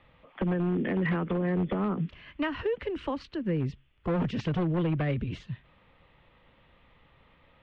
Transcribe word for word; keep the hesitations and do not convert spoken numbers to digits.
them and, and how the lambs are. Now, who can foster these gorgeous little woolly babies?